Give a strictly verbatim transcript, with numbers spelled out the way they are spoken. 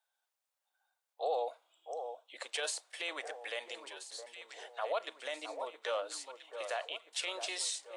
Or you could just play with the blending juice. Now what the blending mode does is that it changes